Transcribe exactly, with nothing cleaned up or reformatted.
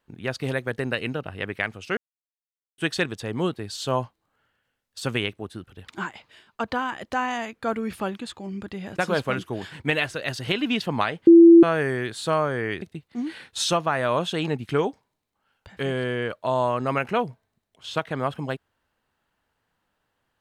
Jeg skal heller ikke være den, der ændrer dig. Jeg vil gerne forsøge. Hvis du ikke selv vil tage imod det, så, så vil jeg ikke bruge tid på det. Nej, og der, der går du i folkeskolen på det her Der tidspunkt. går jeg i folkeskolen. Men altså, altså heldigvis for mig, så, øh, så, øh, mm. så var jeg også en af de kloge. Øh, og når man er klog, så kan man også komme rigtig